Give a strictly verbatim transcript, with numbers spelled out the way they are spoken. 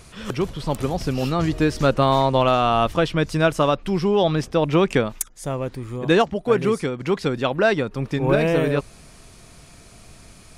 Joke tout simplement, c'est mon invité ce matin dans la fraîche matinale. Ça va toujours, Mister Joke? Ça va toujours. D'ailleurs pourquoi Allez, Joke? Joke ça veut dire blague, donc t'es une ouais. blague ça veut dire...